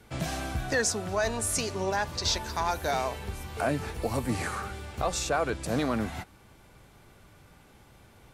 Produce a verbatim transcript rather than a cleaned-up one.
There's one seat left to Chicago. I love you. I'll shout it to anyone who